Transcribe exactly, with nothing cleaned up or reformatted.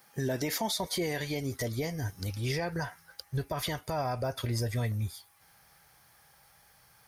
La défense anti-aérienne italienne, négligeable, ne parvient pas à abattre les avions ennemis.